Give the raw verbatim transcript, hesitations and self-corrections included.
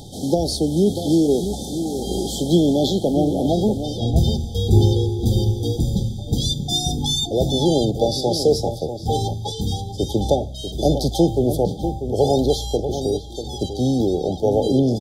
dans ce lieu qui est sublime et magique à mon goût. La cuisine, on y pense sans cesse en fait. C'est tout le temps. Un petit truc peut nous faire rebondir sur quelque chose. Et puis, on peut avoir une